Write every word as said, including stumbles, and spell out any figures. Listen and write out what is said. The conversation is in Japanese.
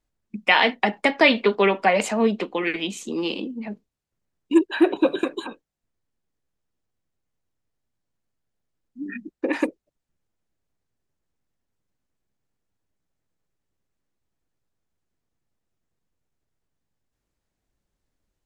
だ、あったかいところから寒いところですしね。なんか